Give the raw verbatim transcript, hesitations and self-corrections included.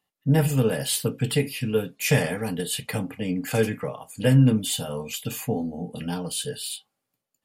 Nevertheless, the particular chair and its accompanying photograph lend themselves to formal analysis.